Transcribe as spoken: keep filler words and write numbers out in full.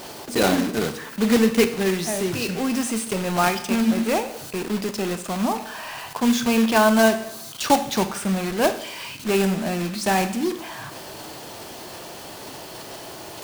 Yani evet. Bugünün teknolojisi evet, için. Bir uydu sistemi var teknede, e, uydu telefonu. Konuşma imkanı çok çok sınırlı. Yayın e, güzel değil.